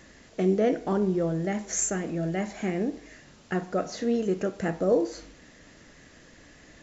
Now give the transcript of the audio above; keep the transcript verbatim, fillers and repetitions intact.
and then on your left side your left hand I've got three little pebbles